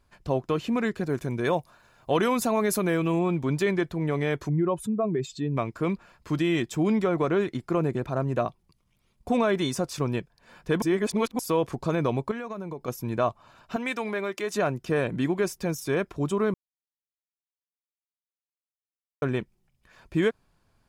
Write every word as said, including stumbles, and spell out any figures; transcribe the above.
더욱더 힘을 잃게 될 텐데요. 어려운 상황에서 내놓은 문재인 대통령의 북유럽 순방 메시지인 만큼 부디 좋은 결과를 이끌어내길 바랍니다. 콩 아이디 이사칠오님, 대북에서 북한에 너무 끌려가는 것 같습니다. 한미동맹을 깨지 않게 미국의 스탠스에 보조를 비회